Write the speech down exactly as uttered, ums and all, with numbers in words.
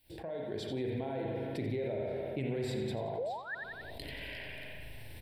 progress we have made together in recent times.